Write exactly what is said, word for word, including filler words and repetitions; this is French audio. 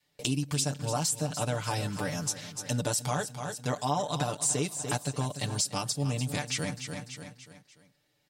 eighty percent less than other high-end brands. And the best part? They're all about safe, ethical, and responsible manufacturing.